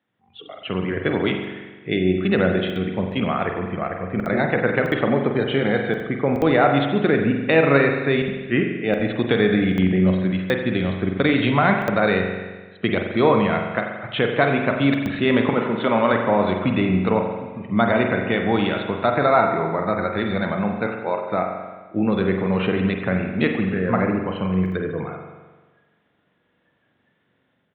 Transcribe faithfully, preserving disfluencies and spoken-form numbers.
insomma ce lo direte voi, e quindi abbiamo deciso di continuare, continuare, continuare, anche perché a noi fa molto piacere essere qui con voi a discutere di R S I, sì, e a discutere dei, dei nostri difetti, dei nostri pregi, ma anche a dare spiegazioni, a, a cercare di capire insieme come funzionano le cose qui dentro, magari perché voi ascoltate la radio o guardate la televisione, ma non per forza uno deve conoscere i meccanismi, e quindi magari vi possono venire delle domande.